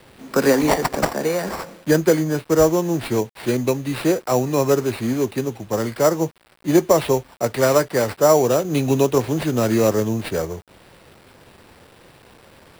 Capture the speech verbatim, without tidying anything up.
pues realiza estas tareas. Y ante el inesperado anuncio, Sheinbaum dice aún no haber decidido quién ocupará el cargo, y de paso aclara que hasta ahora ningún otro funcionario ha renunciado.